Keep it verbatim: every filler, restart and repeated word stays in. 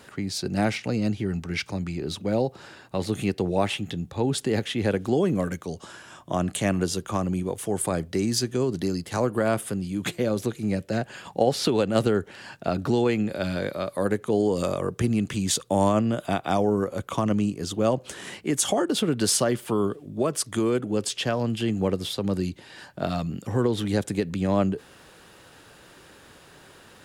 increase nationally and here in British Columbia as well. I was looking at the Washington Post. They actually had a glowing article on Canada's economy about four or five days ago. The Daily Telegraph in the U K, I was looking at that. Also another uh, glowing uh, article uh, or opinion piece on uh, our economy as well. It's hard to sort of decipher what's good, what's challenging, what are the, some of the um, hurdles we have to get beyond.